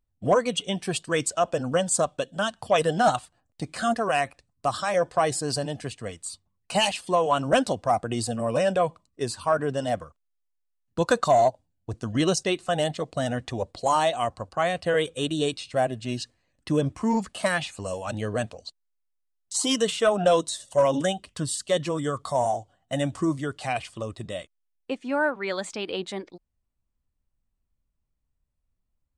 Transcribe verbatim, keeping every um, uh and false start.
Mortgage interest rates up and rents up, but not quite enough to counteract the higher prices and interest rates. Cash flow on rental properties in Orlando is harder than ever. Book a call with the Real Estate Financial Planner to apply our proprietary A D H strategies to improve cash flow on your rentals. See the show notes for a link to schedule your call and improve your cash flow today. If you're a real estate agent